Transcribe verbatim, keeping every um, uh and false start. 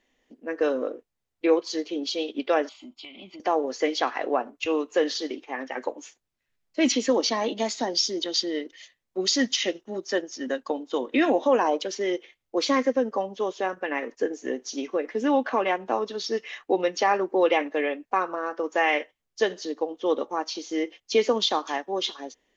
那个留职停薪一段时间，一直到我生小孩完就正式离开那家公司。所以其实我现在应该算是就是不是全部正职的工作，因为我后来就是我现在这份工作虽然本来有正职的机会，可是我考量到就是我们家如果两个人爸妈都在正职工作的话，其实接送小孩或小孩